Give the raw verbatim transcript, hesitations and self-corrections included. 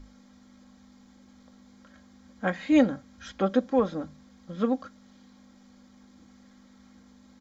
афина что ты поздно звук